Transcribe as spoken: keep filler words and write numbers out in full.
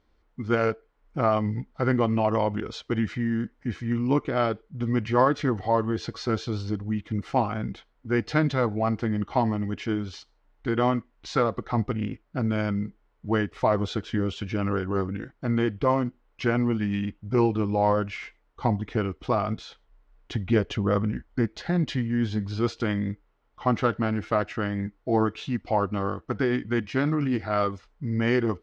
that um, I think are not obvious. But if you if you look at the majority of hardware successes that we can find, they tend to have one thing in common, which is they don't set up a company and then wait five or six years to generate revenue. And they don't generally build a large, complicated plant to get to revenue. They tend to use existing contract manufacturing or a key partner, but they, they generally have made a